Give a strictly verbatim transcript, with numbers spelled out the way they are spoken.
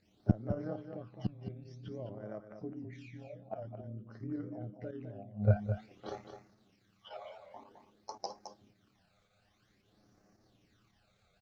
La majeure partie de l'histoire et la production a donc lieu en Thaïlande.